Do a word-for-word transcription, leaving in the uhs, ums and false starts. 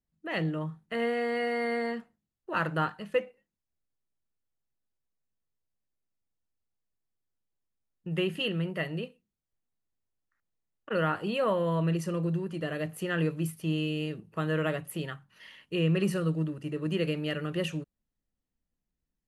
Bello. Eh, guarda, effe- dei film intendi? Allora, io me li sono goduti da ragazzina, li ho visti quando ero ragazzina e me li sono goduti, devo dire che mi erano piaciuti.